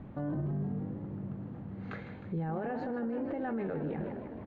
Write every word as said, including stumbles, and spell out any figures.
Y ahora solamente la melodía.